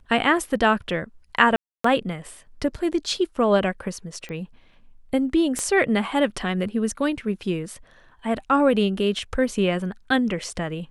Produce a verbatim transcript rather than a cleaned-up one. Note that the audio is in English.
I asked the doctor, out of politeness, to play the chief role at our Christmas tree, and being certain ahead of time that he was going to refuse, I had already engaged Percy as an understudy.